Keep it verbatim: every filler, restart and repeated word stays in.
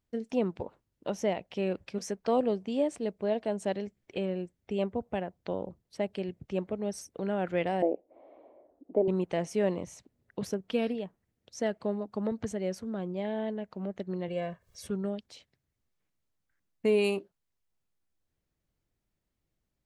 El tiempo. O sea, que, que usted todos los días le puede alcanzar el, el tiempo para todo. O sea, que el tiempo no es una barrera de, de limitaciones. ¿Usted qué haría? O sea, ¿cómo, cómo empezaría su mañana? ¿Cómo terminaría su noche? Sí,